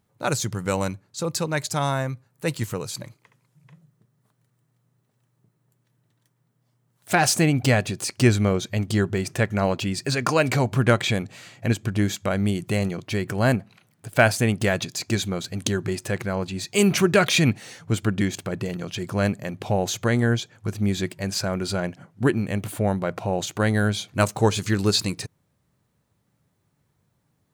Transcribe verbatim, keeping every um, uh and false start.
not a supervillain. So until next time, thank you for listening. Fascinating Gadgets, Gizmos, and Gear-Based Technologies is a Glencoe production and is produced by me, Daniel J. Glenn. The Fascinating Gadgets, Gizmos, and Gear-Based Technologies introduction was produced by Daniel J. Glenn and Paul Sprangers, with music and sound design written and performed by Paul Sprangers. Now, of course, if you're listening to